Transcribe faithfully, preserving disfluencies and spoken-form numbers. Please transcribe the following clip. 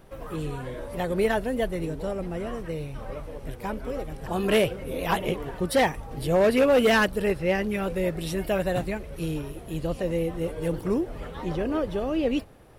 Y la comida del tren, ya te digo, todos los mayores de, del campo y de Cartagena. Hombre, eh, eh, escucha, yo llevo ya trece años de presidente de la federación y, y doce de, de, de un club, y yo no, yo hoy he visto